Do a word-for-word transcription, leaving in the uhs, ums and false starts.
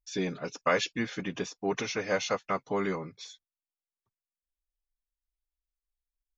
sehen als Beispiel für die despotische Herrschaft Napoleons.